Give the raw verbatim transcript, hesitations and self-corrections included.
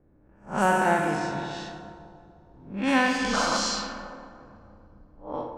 Saatler geçmiş. Niye geçmiş?